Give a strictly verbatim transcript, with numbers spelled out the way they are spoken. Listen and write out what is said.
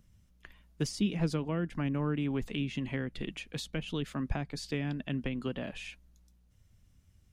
The seat has a large minority with Asian heritage, especially from Pakistan and Bangladesh.